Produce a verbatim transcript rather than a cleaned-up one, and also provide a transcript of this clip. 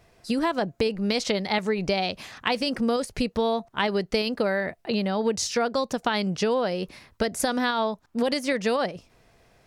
You have a big mission every day. I think most people, I would think, or, you know, would struggle to find joy, but somehow, what is your joy?